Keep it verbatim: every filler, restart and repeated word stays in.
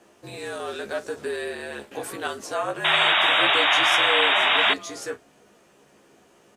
legate de cofinanțare, trebuie decise, trebuie decise